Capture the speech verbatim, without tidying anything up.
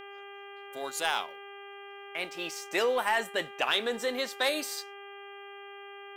for Zhao. And he still has the diamonds in his face?